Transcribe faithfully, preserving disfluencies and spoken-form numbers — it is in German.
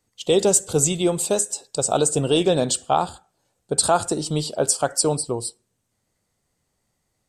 Stellt das Präsidium fest, dass alles den Regeln entsprach, betrachte ich mich als fraktionslos.